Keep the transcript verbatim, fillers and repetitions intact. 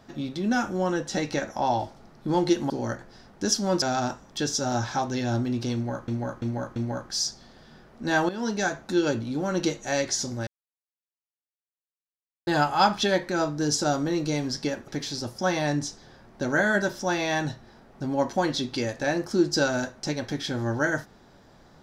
You do not want to take at all. You won't get more for it. This one's uh, just uh, how the uh, mini game work and work and work and works. Now we only got good. You want to get excellent. Now, object of this uh, mini game is get pictures of flans. The rarer the flan, the more points you get. That includes uh, taking a picture of a rare.